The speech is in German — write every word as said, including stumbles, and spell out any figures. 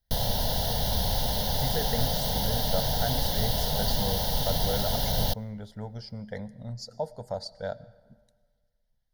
Dieser Denkstil darf keineswegs als nur graduelle Abstufung des logischen Denkens aufgefasst werden.